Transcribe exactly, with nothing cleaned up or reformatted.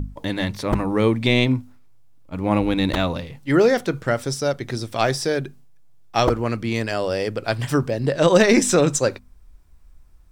and it's on a road game, I'd want to win in L A. You really have to preface that, because if I said I would want to be in L A, but I've never been to L A, so it's like,